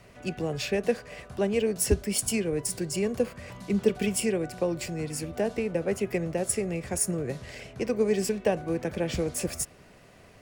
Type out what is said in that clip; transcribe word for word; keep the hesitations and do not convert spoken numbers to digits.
и планшетах. Планируется тестировать студентов, интерпретировать полученные результаты и давать рекомендации на их основе. Итоговый результат будет окрашиваться в